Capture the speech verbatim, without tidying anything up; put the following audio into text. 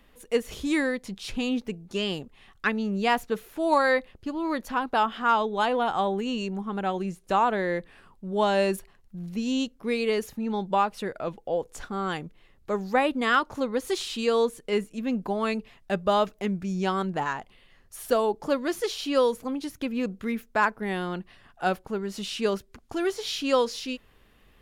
is here to change the game. I mean, yes, before people were talking about how Laila Ali, Muhammad Ali's daughter, was the greatest female boxer of all time. But right now, Claressa Shields is even going above and beyond that. So Claressa Shields, let me just give you a brief background of Claressa Shields. Claressa Shields, she